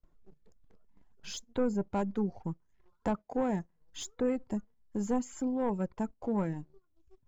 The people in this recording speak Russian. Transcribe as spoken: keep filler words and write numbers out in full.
Что за подуху такое? Что это за слово такое?